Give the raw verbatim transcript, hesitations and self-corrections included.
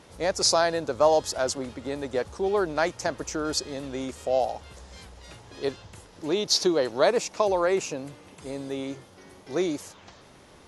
Anthocyanin develops as we begin to get cooler night temperatures in the fall. It leads to a reddish coloration in the leaf